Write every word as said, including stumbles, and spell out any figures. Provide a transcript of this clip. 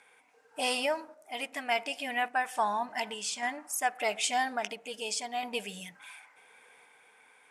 A U, arithmetic unit perform addition, subtraction, multiplication, and division.